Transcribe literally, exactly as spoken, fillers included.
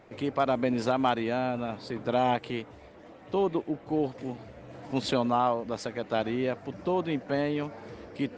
Aqui parabenizar a Mariana, Sidraque, todo o corpo funcional da Secretaria, por todo o empenho que